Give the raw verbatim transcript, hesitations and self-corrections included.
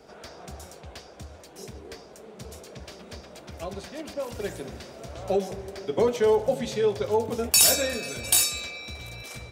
Aan de scheepsbel trekken om de bootshow officieel te openen. Bij deze.